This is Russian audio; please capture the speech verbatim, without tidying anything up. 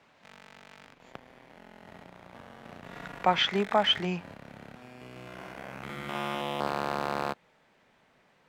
пошли пошли